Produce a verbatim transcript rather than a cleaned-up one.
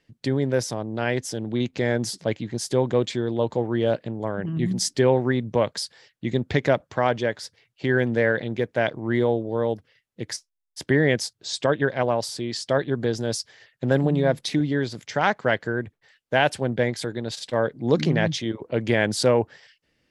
doing this on nights and weekends. Like you can still go to your local R I A and learn. Mm-hmm. You can still read books. You can pick up projects here and there and get that real world experience. Start your L L C, start your business. And then when you have two years of track record, that's when banks are going to start looking mm-hmm. at you again. So